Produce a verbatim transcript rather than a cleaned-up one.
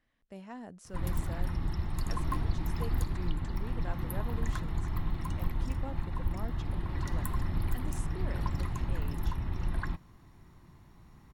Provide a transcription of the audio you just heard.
They had, so they said, as much as they could do to read about the revolutions and keep up with the march of intellect and the spirit of the age.